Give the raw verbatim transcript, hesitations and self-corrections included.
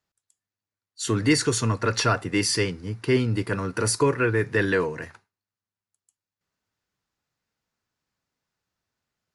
Sul disco sono tracciati dei segni che indicano il trascorrere delle ore.